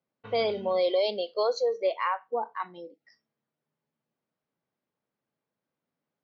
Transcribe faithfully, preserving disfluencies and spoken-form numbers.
del modelo de negocios de Aqua America.